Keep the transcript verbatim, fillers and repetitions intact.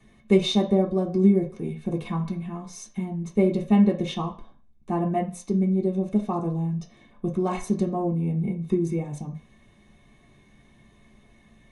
They shed their blood lyrically for the counting-house, and they defended the shop, that immense diminutive of the fatherland, with Lacedaemonian enthusiasm.